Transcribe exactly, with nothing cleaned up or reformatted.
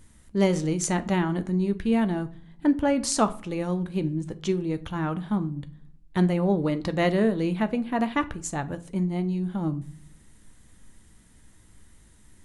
Leslie sat down at the new piano and played softly old hymns that Julia Cloud hummed, and they all went to bed early, having had a happy Sabbath in their new home.